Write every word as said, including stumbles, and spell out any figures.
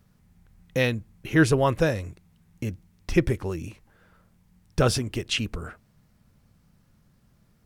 And here's the one thing. It typically doesn't get cheaper.